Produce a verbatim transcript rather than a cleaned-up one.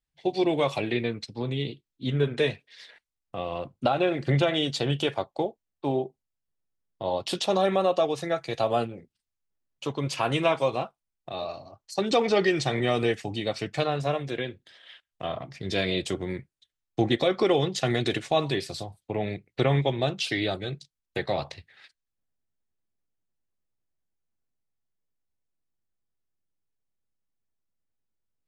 호불호가 갈리는 부분이 있는데, 어, 나는 굉장히 재밌게 봤고, 또, 어, 추천할 만하다고 생각해. 다만, 조금 잔인하거나, 어, 선정적인 장면을 보기가 불편한 사람들은, 아, 굉장히 조금 보기 껄끄러운 장면들이 포함되어 있어서, 그런, 그런 것만 주의하면 될 것 같아.